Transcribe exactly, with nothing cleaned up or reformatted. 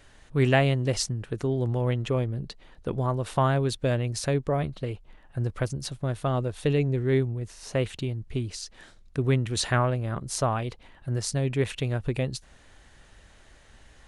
We lay and listened with all the more enjoyment that while the fire was burning so brightly, and the presence of my father filling the room with safety and peace, the wind was howling outside, and the snow drifting up against